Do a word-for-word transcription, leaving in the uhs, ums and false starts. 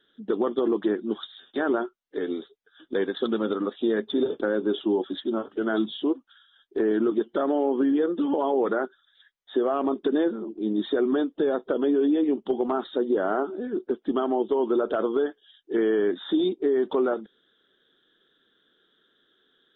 de acuerdo a lo que nos señala el, la Dirección de Meteorología de Chile a través de su Oficina Regional Sur, eh, lo que estamos viviendo ahora se va a mantener inicialmente hasta mediodía y un poco más allá, eh, estimamos dos de la tarde, eh, sí, eh, con la